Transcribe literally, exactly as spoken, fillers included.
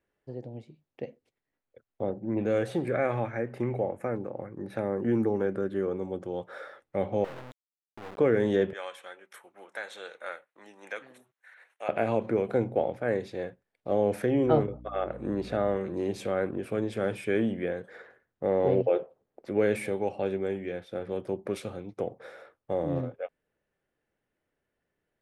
这些东西。对。哦，你的兴趣爱好还挺广泛的哦。你像运动类的就有那么多，然后我个人也比较喜欢去徒步，但是嗯，你你的呃爱好比我更广泛一些。然后非运动的嗯，话，你像你喜欢，你说你喜欢学语言，嗯，对。我我也学过好几门语言，虽然说都不是很懂，嗯，嗯。